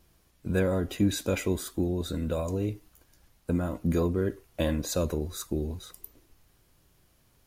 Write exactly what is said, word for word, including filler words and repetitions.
There are two special schools in Dawley, the Mount Gilbert and Southall schools.